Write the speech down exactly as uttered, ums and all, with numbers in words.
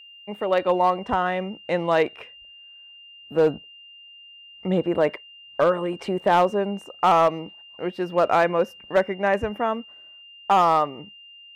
for like a long time in like the maybe like early two thousands, um, which is what I most recognize him from. Um,